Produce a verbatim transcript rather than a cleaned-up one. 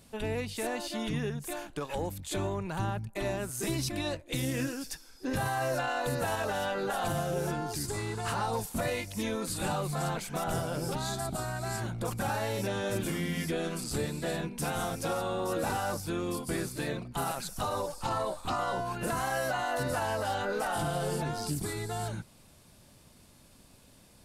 recherchiert, doch oft schon hat er sich geirrt. La la la la la, hau Fake News raus, Marsch, Marsch. Doch deine Lügen sind im Tato, Lars, du bist im Arsch. Oh, oh, oh, la la la la la.